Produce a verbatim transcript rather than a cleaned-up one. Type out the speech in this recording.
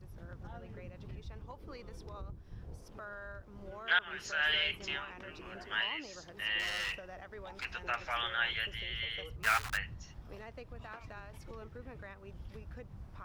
deserve a really great education. Hopefully this will spur more resources and more energy into all neighborhood schools so that everyone can experience the same success we have. I mean, I think without that school improvement grant, we, we could